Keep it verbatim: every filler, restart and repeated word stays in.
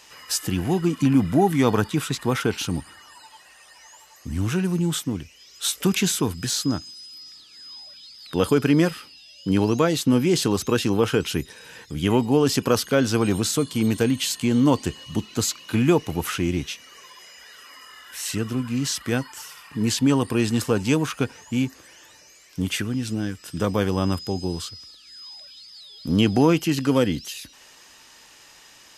с тревогой и любовью обратившись к вошедшему. «Неужели вы не уснули? Сто часов без сна!» «Плохой пример?» Не улыбаясь, но весело спросил вошедший. В его голосе проскальзывали высокие металлические ноты, будто склепывавшие речь. «Все другие спят», — несмело произнесла девушка, и «ничего не знают», — добавила она вполголоса. «Не бойтесь говорить.